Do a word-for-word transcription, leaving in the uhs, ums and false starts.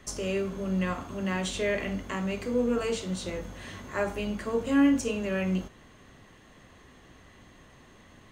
who now, who now share an amicable relationship have been co-parenting their